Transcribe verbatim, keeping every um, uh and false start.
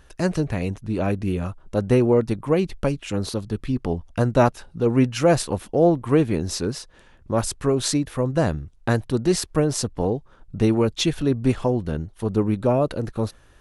entertained the idea that they were the great patrons of the people and that the redress of all grievances must proceed from them, and to this principle they were chiefly beholden for the regard and consideration